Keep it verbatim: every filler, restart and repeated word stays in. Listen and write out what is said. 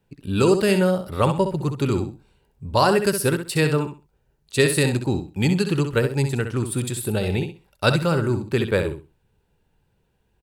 లోతైన రంపపు గుర్తులు బాలిక శిరచ్ఛేదం చేసేందుకు నిందితుడు ప్రయత్నించినట్లు సూచిస్తున్నాయని అధికారులు తెలిపారు.